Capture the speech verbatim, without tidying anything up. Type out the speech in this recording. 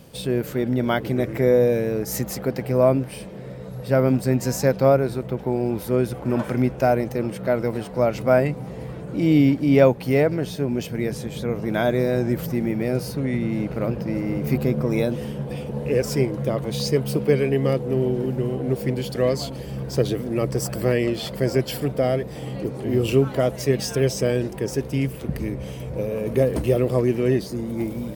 Foi a minha máquina que a cento e cinquenta quilómetros, já vamos em dezassete horas, eu estou com os dois, o que não me permite estar em termos cardiovasculares bem, e, e é o que é, mas foi uma experiência extraordinária, diverti-me imenso e pronto, e fiquei cliente. É assim, estavas sempre super animado no, no, no fim dos troços, ou seja, nota-se que vens, que vens a desfrutar. Eu, eu julgo que há de ser estressante, cansativo, porque uh, guiar um Rally dois e, e